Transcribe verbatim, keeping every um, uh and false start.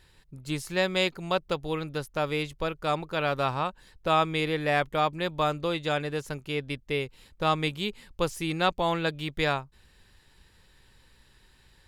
जिसलै में इक म्हत्तवपूर्ण दस्तावेज पर कम्म करा दा हा तां मेरे लैपटाप ने बंद होई जाने दे संकेत दित्ते तां मिगी पसीना पौन लगी पेआ।